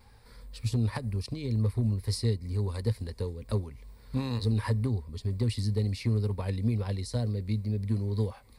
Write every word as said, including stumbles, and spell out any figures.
باش نحدوا شنو هي المفهوم الفساد اللي هو هدفنا توا الاول. لازم نحدوه باش ما نبداوش زاد نمشيو نضربوا على اليمين وعلى اليسار ما بدون وضوح.